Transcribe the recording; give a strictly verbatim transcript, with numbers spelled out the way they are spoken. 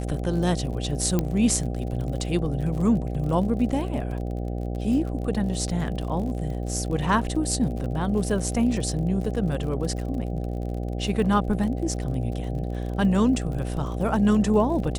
that the letter which had so recently been on the table in her room would no longer be there. He who could understand all this would have to assume that Mademoiselle Stangerson knew that the murderer was coming. She could not prevent his coming again, unknown to her father, unknown to all but